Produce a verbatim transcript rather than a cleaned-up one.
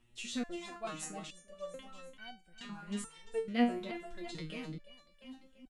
to show we had once mentioned the word advertise, but never did approach it again.